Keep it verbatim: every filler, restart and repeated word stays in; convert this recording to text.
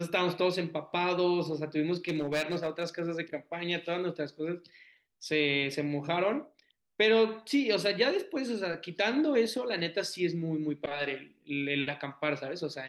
estábamos todos empapados, o sea, tuvimos que movernos a otras casas de campaña, todas nuestras cosas se, se mojaron. Pero sí, o sea, ya después, o sea, quitando eso, la neta sí es muy, muy padre el, el acampar, ¿sabes? O sea,